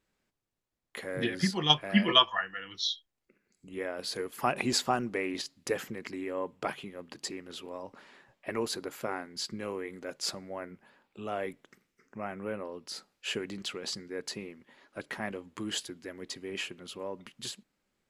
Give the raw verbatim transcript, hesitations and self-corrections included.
Yeah, people love uh, people love Ryan Reynolds. Yeah, so fan, his fan base definitely are backing up the team as well, and also the fans knowing that someone like Ryan Reynolds showed interest in their team, that kind of boosted their motivation as well. Just